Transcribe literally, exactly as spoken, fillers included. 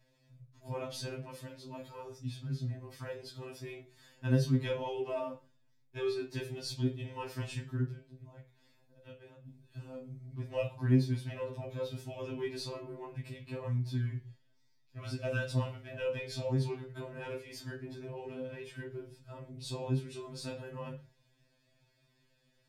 quite upset at my friends. I'm like, oh, you're supposed to be my friend, this kind of thing. And as we get older, there was a definite split in my friendship group, and, and like about, um, with Michael Greers, who's been on the podcast before, that we decided we wanted to keep going to. It was at that time we'd ended up being Solies. We were going out of youth group into the older age group of um, Solies, which was on a Saturday night.